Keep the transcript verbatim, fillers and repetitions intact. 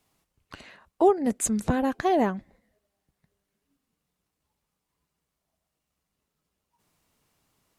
Ur nettemfraq ara.